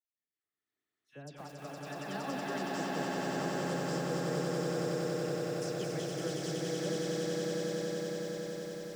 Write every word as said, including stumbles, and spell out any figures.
That's now